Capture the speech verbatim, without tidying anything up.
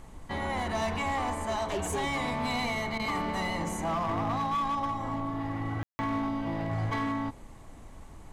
I guess I'll sing it in this song.